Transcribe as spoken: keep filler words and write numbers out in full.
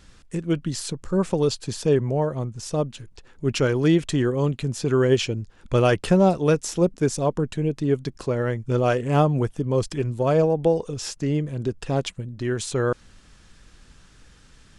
It would be superfluous to say more on the subject, which I leave to your own consideration, but I cannot let slip this opportunity of declaring that I am, with the most inviolable esteem and attachment, dear sir,